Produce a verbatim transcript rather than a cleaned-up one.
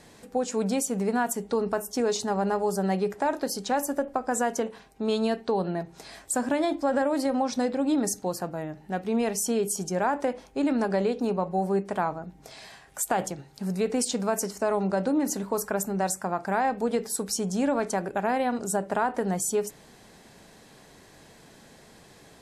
В почву десять-двенадцать тонн подстилочного навоза на гектар, то сейчас этот показатель менее тонны. Сохранять плодородие можно и другими способами. Например, сеять сидираты или многолетние бобовые травы. Кстати, в две тысячи двадцать втором году Минсельхоз Краснодарского края будет субсидировать аграриям затраты на сев